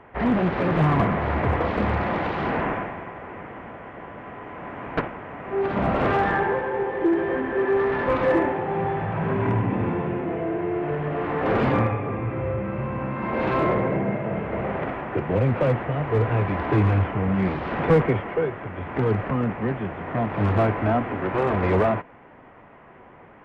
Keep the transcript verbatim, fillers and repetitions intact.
Even stay down. Good morning, Frank Scott with I B C National News. Turkish troops have destroyed five bridges across the remote mountain river on the Iraq